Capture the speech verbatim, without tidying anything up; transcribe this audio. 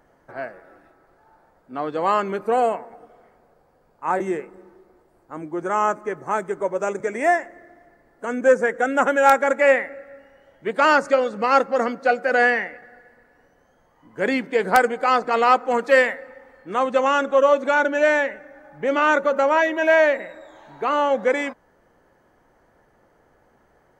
है। नौजवान मित्रों, आइए हम गुजरात के भाग्य को बदलने के लिए कंधे से कंधा मिला करके विकास के उस मार्ग पर हम चलते रहें। गरीब के घर विकास का लाभ पहुंचे, नौजवान को रोजगार मिले, बीमार को दवाई मिले, गांव गरीब